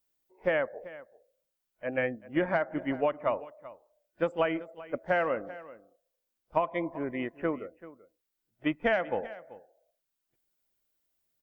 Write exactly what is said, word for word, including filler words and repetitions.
careful. And then you have to be watch out. Just like the parents talking to the children. Be careful.